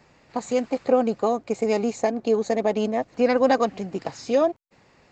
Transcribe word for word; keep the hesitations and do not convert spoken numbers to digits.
pacientes crónicos que se dializan, que usan heparina, ¿tiene alguna contraindicación?